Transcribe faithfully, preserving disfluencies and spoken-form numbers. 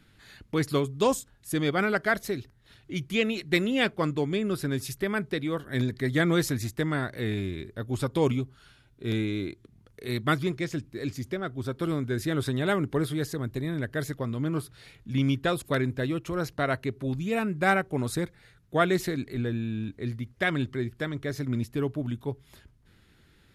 Pues los dos se me van a la cárcel. Y tiene, tenía cuando menos en el sistema anterior, en el que ya no es el sistema eh, acusatorio, eh, eh, más bien que es el, el sistema acusatorio donde decían, lo señalaban, y por eso ya se mantenían en la cárcel cuando menos limitados cuarenta y ocho horas para que pudieran dar a conocer cuál es el, el, el, el dictamen, el predictamen que hace el Ministerio Público